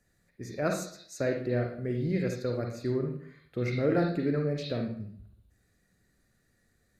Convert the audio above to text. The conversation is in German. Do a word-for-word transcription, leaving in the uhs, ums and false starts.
ist erst seit der Meiji-Restauration durch Neulandgewinnung entstanden.